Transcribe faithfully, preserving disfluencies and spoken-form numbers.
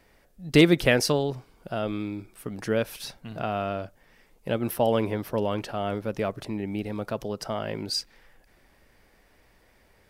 David Cancel um, from Drift, mm-hmm. uh, and I've been following him for a long time. I've had the opportunity to meet him a couple of times.